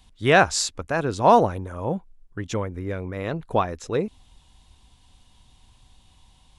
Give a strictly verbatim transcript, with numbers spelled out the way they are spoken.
"Yes, but that is all I know," rejoined the young man quietly.